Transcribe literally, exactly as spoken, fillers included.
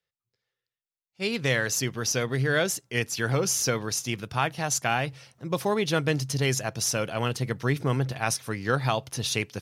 Hey there, Super Sober Heroes. It's your host, Sober Steve, the podcast guy. And before we jump into today's episode, I want to take a brief moment to ask for your help to shape the